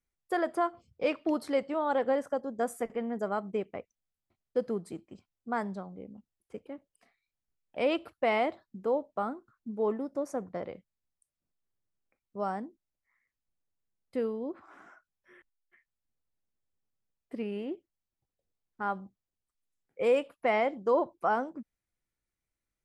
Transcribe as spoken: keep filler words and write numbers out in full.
चल अच्छा, एक पूछ लेती हूँ, और अगर इसका तू दस सेकंड में जवाब दे पाई तो तू जीती, मान जाऊंगी मैं। ठीक है। एक पैर दो पंख, बोलू तो सब डरे। One, to, three. हाँ, एक पैर दो पंख,